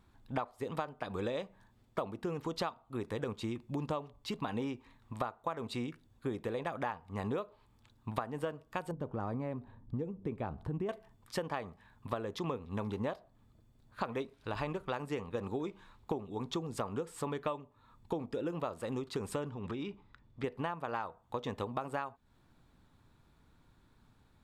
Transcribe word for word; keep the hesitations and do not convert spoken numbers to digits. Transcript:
Đọc diễn văn tại buổi lễ, Tổng Bí thư Nguyễn Phú Trọng gửi tới đồng chí Bun Thông Chít Mạn Y và qua đồng chí gửi tới lãnh đạo Đảng, Nhà nước và nhân dân các dân tộc Lào anh em những tình cảm thân thiết, chân thành và lời chúc mừng nồng nhiệt nhất. Khẳng định là hai nước láng giềng gần gũi, cùng uống chung dòng nước sông Mekong, cùng tựa lưng vào dãy núi Trường Sơn hùng vĩ, Việt Nam và Lào có truyền thống bang giao,